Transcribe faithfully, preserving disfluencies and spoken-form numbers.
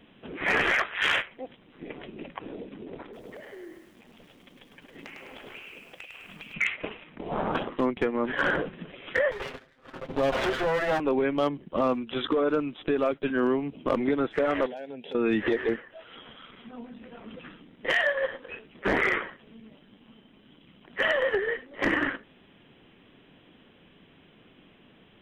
Okay, ma'am. Well, people are already on the way, ma'am. Um, just go ahead and stay locked in your room. I'm gonna stay on the line until you get there.